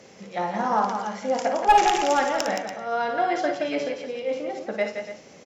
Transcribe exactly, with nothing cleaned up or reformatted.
ya lah I say I was like oh why you don't want then I'm like uh no it's okay it's okay as in that's the best